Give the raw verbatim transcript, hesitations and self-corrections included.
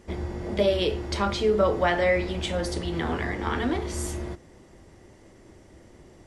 They talk to you about whether you chose to be known or anonymous.